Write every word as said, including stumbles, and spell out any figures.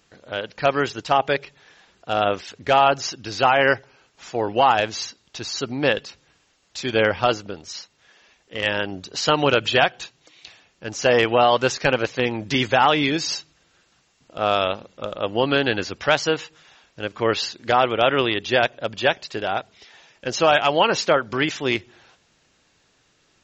Uh, it covers the topic of God's desire for wives to submit to their husbands. And some would object and say, well, this kind of a thing devalues uh, a woman and is oppressive. And of course, God would utterly object, object to that. And so I, I want to start briefly